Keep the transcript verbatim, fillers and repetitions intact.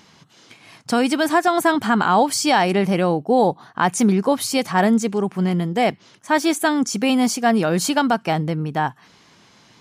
저희 집은 사정상 밤 아홉 시에 아이를 데려오고 아침 일곱 시에 다른 집으로 보냈는데 사실상 집에 있는 시간이 열 시간밖에 안 됩니다.